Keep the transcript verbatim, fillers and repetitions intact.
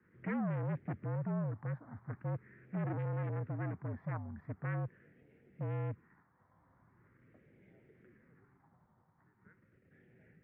que en este punto, pues, hasta aquí intervienen elementos de la policía municipal y